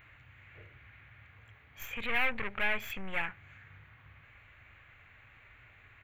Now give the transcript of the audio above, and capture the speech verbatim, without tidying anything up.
сериал другая семья.